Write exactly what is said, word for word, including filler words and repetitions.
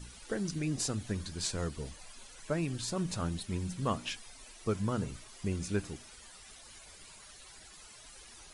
Friends mean something to the Cerebral. Fame sometimes means much, but money means little.